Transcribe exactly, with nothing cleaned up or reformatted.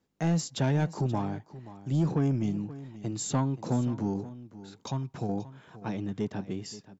S. Jayakumar, Lee Hui Min, and Song Konpo are in the database.